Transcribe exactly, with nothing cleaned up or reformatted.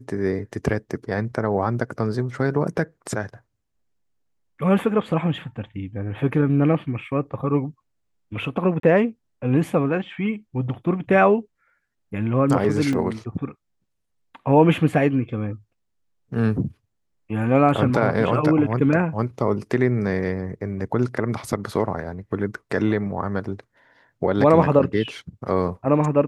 ت- تترتب. يعني انت لو عندك تنظيم شوية لوقتك سهلة. هو الفكره بصراحه مش في الترتيب، يعني الفكره ان انا في مشروع التخرج، مشروع التخرج بتاعي انا لسه ما بداتش فيه، والدكتور بتاعه يعني اللي هو عايز المفروض الشغل. الدكتور هو مش مساعدني كمان. مم. يعني انا هو عشان انت ما هو حضرتوش انت اول هو انت اجتماع. هو انت قلت لي ان ان كل الكلام ده حصل بسرعة، يعني كل ده اتكلم وعمل وقال لك وانا ما انك ما حضرتش جيتش. اه. انا ما